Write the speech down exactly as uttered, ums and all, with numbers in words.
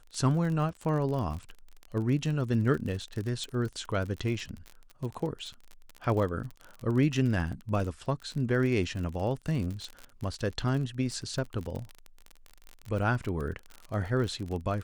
Somewhere not far aloft, a region of inertness to this Earth's gravitation, of course. However, a region that, by the flux and variation of all things, must at times be susceptible. But afterward, our heresy will bifurcate.